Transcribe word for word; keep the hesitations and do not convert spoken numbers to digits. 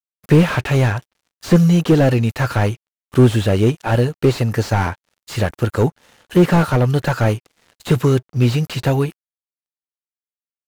बे हाथाया जोंनि गेलारिनि थाखाय रुजुजायै आरो बेसेन गोसा जिरादफोरखौ रैखा खालामनो थाखाय जोबोद मिजिं थिथावै